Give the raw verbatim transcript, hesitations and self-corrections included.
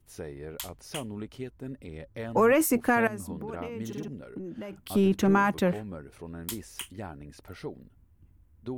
Ore si karas bodejo leki tomater. Kommer från en viss gärningsperson.